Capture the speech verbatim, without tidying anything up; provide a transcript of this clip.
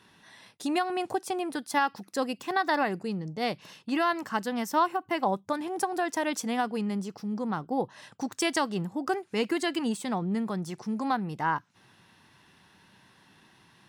김영민 코치님조차 국적이 캐나다로 알고 있는데 이러한 과정에서 협회가 어떤 행정 절차를 진행하고 있는지 궁금하고 국제적인 혹은 외교적인 이슈는 없는 건지 궁금합니다.